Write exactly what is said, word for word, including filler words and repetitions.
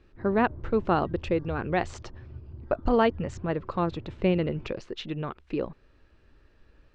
Her rapt profile betrayed no unrest, but politeness might have caused her to feign an interest that she did not feel.